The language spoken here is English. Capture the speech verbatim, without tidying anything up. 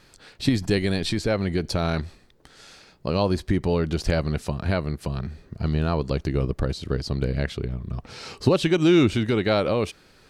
she's digging it. She's having a good time. Like, all these people are just having fun. Having fun. I mean, I would like to go to the Price is Right someday. Actually, I don't know. So what she gonna do? She's gonna got oh.